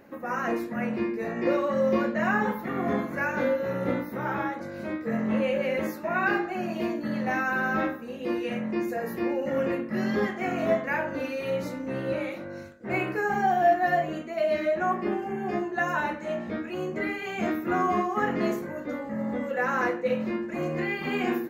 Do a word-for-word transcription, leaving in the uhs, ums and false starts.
Faz mãe que andou da fruta, faz conheço a menina, vie, se spun cât de drag ești mie, pe cărărite loc umblate, printre flori nesputurate, printre